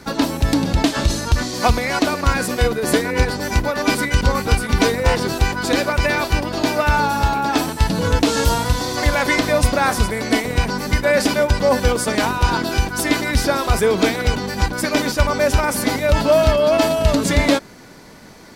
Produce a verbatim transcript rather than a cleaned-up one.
Aumenta mais o meu desejo. Quando nos encontro, te vejo. Chego até a flutuar. Me leve em teus braços, neném. Me deixe meu corpo eu sonhar. Se me chamas eu venho. Se não me chama mesmo assim eu vou. Te